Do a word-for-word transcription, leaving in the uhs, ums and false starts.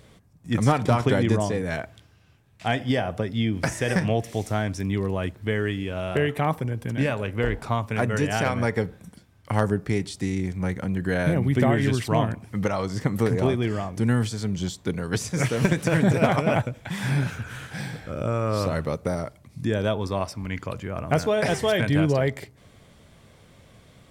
It's I'm not a doctor. I did wrong. say that. I, yeah, but you said it multiple times, and you were like very, uh, very confident in it. Yeah, like very confident. I very did adamant. sound like a Harvard PhD, like undergrad. Yeah, we but thought you were, you were smart, wrong. But I was completely, completely wrong. The nervous system, just the nervous system. It turns out. uh, Sorry about that. Yeah, that was awesome when he called you out on that's that. Why, that's why. That's why I do like